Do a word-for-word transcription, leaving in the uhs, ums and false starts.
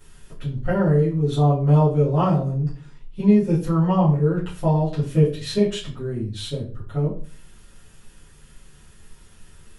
Captain Perry was on Melville Island. He knew the thermometer to fall to fifty-six degrees, said Procope.